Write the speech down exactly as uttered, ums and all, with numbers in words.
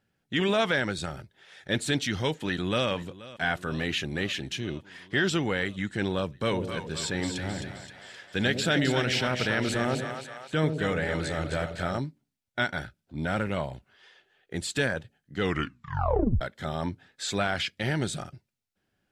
You love Amazon. And since you hopefully love Affirmation Nation too, here's a way you can love both at the same time. The next time you want to shop at Amazon, don't go to Amazon dot com. Uh-uh, not at all. Instead, go to .com slash Amazon.